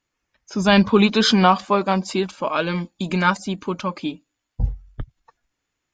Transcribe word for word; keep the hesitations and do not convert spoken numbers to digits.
Zu seinen politischen Nachfolgern zählt vor allem Ignacy Potocki.